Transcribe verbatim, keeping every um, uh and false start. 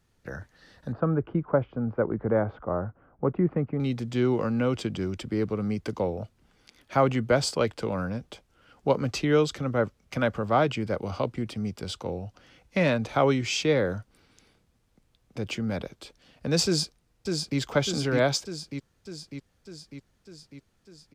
And some of the key questions that we could ask are, what do you think you need to do or know to do to be able to meet the goal? How would you best like to learn it? What materials can I, can I provide you that will help you to meet this goal? And how will you share that you met it? And this is, this is these questions are asked. This is, this is, this is, this is,